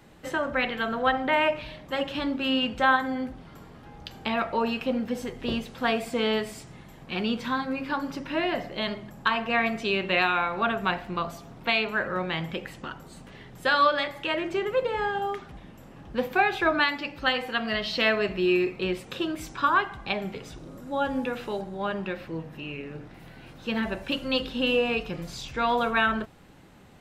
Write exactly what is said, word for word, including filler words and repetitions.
Celebrated on the one day. They can be done, or you can visit these places anytime you come to Perth, and I guarantee you they are one of my most favorite romantic spots. So let's get into the video. The first romantic place that I'm going to share with you is Kings Park, and this wonderful, wonderful view. You can have a picnic here, you can stroll around the